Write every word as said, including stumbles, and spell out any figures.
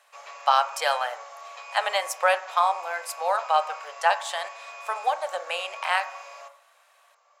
Bob Dylan. M N N's Brent Palm learns more about the production from one of the main actors.